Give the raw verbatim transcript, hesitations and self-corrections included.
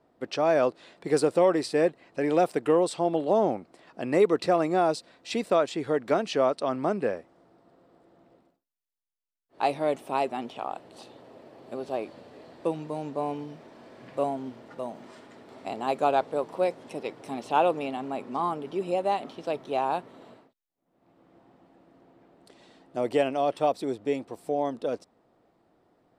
a child because authorities said that he left the girls home alone. A neighbor telling us she thought she heard gunshots on Monday. I heard five gunshots. It was like boom, boom, boom, boom, boom. And I got up real quick because it kind of startled me, and I'm like, Mom, did you hear that? And she's like, yeah. Now again, an autopsy was being performed uh,